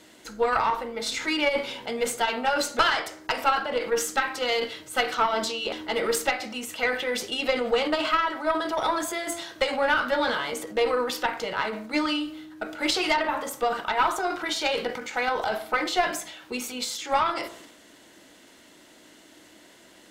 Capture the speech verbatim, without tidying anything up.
were often mistreated and misdiagnosed, but I thought that it respected psychology and it respected these characters. Even when they had real mental illnesses, they were not villainized. They were respected. I really appreciate that about this book. I also appreciate the portrayal of friendships. We see strong